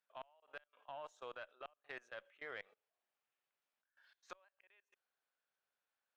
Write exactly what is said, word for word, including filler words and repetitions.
all them also that love his appearing. So it is